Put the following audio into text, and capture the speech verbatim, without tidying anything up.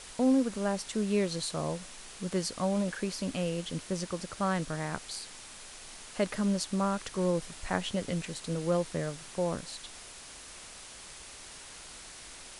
Only with the last two years or so, with his own increasing age and physical decline perhaps, had come this marked growth of passionate interest in the welfare of the forest.